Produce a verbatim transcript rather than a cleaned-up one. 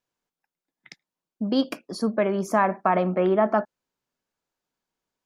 Vic supervisar para impedir ataques.